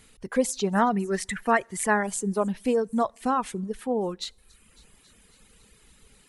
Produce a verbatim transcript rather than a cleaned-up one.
The Christian army was to fight the Saracens on a field not far from the forge.